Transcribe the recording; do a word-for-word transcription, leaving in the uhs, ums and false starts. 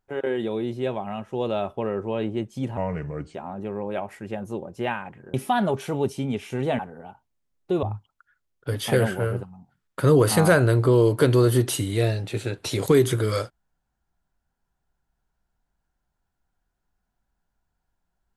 是有一些网上说的，或者说一些鸡汤里面讲的，就是说要实现自我价值。你饭都吃不起，你实现价值啊，对吧？对，反正我是确实，这么可能我现在啊，能够更多的去体验，就是体会这个